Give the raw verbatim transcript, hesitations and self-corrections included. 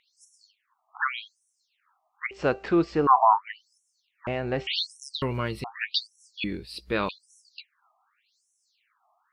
It's a two syllable, and let's promising you spell